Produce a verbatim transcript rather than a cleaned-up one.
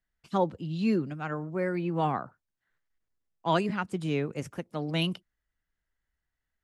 help you no matter where you are. All you have to do is click the link